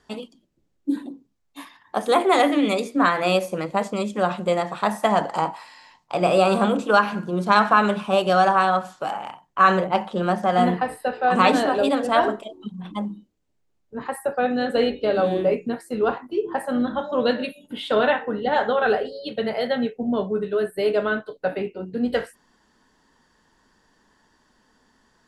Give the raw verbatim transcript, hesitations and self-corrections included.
اصل احنا لازم نعيش مع ناس، ما ينفعش نعيش لوحدنا، فحاسه هبقى لا يعني هموت لوحدي، مش هعرف اعمل حاجه ولا هعرف اعمل اكل انا مثلا. حاسه فعلا ان هعيش انا لو وحيده، مش هعرف كده، اتكلم مع حد. انا حاسه فعلا ان انا زيك كده. لو امم. لقيت نفسي لوحدي حاسه ان انا هخرج اجري في الشوارع كلها ادور على اي بني ادم يكون موجود، اللي هو ازاي يا جماعه انتوا اختفيتوا ادوني تفسير.